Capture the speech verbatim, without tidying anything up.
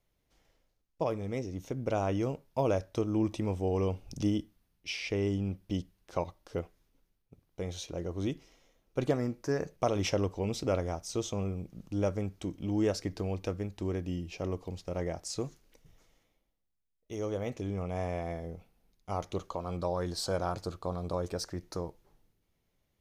Poi nel mese di febbraio ho letto L'ultimo volo di Shane Peacock, penso si legga così. Praticamente parla di Sherlock Holmes da ragazzo, sono le avventu- lui ha scritto molte avventure di Sherlock Holmes da ragazzo e ovviamente lui non è Arthur Conan Doyle, Sir Arthur Conan Doyle che ha scritto